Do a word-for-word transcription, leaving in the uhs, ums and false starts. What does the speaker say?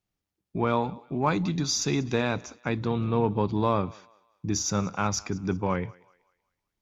Well, why did you say that I don't know about love? The sun asked the boy.